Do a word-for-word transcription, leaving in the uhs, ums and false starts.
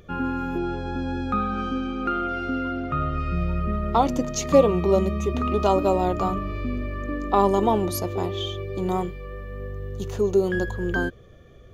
Artık çıkarım bulanık köpüklü dalgalardan. Ağlamam bu sefer, inan, yıkıldığında kumdan.